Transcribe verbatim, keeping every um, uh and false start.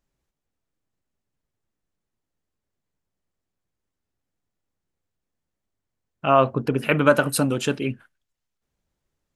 اه، كنت بتحب بقى تاخد سندوتشات ايه؟